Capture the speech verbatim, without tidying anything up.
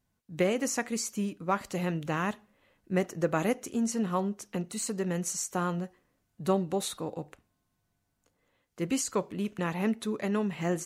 Bij de sacristie wachtte hem daar, met de baret in zijn hand en tussen de mensen staande, Don Bosco op. De bisschop liep naar hem toe en omhelsde